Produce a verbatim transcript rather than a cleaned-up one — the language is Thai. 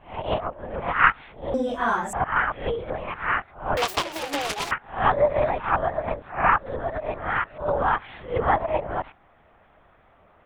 มีเอ่อสภาพดีเลยนะคะเลือกได้เลยค่ะว่าจะเป็นสครับหรือว่าจะเป็นตัวหรือว่าจะเป็น